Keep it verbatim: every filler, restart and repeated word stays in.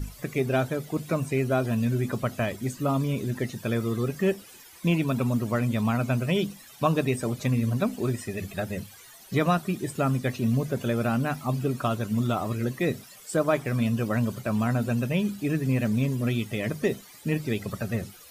க்கு எதிராக குற்றம் செய்ததாக நிரூபிக்கப்பட்ட இஸ்லாமிய எதிர்க்கட்சித் தலைவர் ஒருவருக்கு நீதிமன்றம் ஒன்று வழங்கிய மரண தண்டனையை வங்கதேச உச்சநீதிமன்றம் உறுதி செய்திருக்கிறது. ஜமாத்தி இஸ்லாமி கட்சியின் மூத்த தலைவரான அப்துல் காதர் முல்லா அவர்களுக்கு செவ்வாய்க்கிழமை என்று வழங்கப்பட்ட மரண தண்டனை இறுதி நேர மேன்முறையீட்டை அடுத்து நிறுத்தி வைக்கப்பட்டது.